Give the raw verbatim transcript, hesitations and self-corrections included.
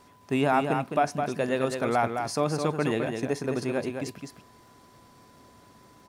तो यह आपके पास निकल कर जाएगा उसका लाभ, सौ से सौ कट जाएगा, सीधे सीधे बचेगा इक्कीस।